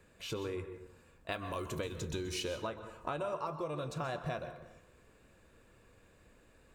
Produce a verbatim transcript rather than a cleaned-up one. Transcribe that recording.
actually am motivated to do shit. Like, I know I've got an entire paddock.